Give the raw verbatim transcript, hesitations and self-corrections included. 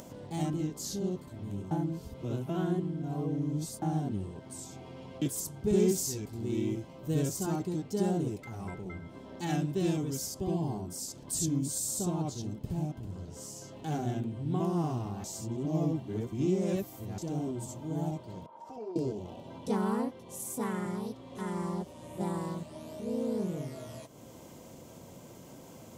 And it took me, but I knows at it. It's basically their psychedelic album and their response to Sergeant Pepper's and my slow review Stones record for Dark Side of the Moon.